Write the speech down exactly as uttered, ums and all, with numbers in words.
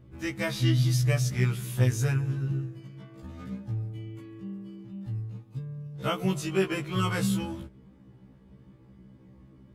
T'es caché jusqu'à ce qu'elle faisait. Tant qu'on petit bébé qui l'envers sous